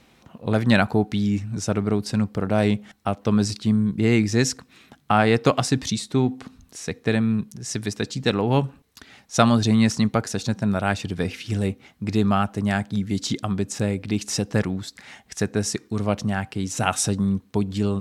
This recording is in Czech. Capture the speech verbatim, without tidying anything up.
levně nakoupí, za dobrou cenu prodají a to mezi tím je jejich zisk. A je to asi přístup, se kterým si vystačíte dlouho. Samozřejmě s ním pak začnete narážet ve chvíli, kdy máte nějaký větší ambice, kdy chcete růst, chcete si urvat nějaký zásadní podíl